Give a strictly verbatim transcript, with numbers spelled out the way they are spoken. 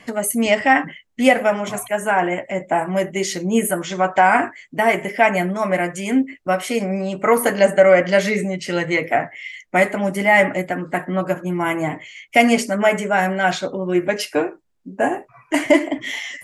смеха. Первое мы уже сказали, это мы дышим низом живота, да, и дыхание номер один, вообще не просто для здоровья, для жизни человека. Поэтому уделяем этому так много внимания. Конечно, мы одеваем нашу улыбочку, да.